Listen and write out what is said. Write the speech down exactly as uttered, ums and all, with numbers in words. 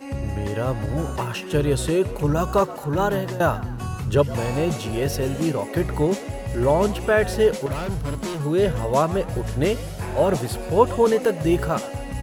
मेरा मुंह आश्चर्य से खुला का खुला रह गया जब मैंने G S L V rocket को लॉन्च पैड से उड़ान भरते हुए हवा में उठने और विस्फोट होने तक देखा।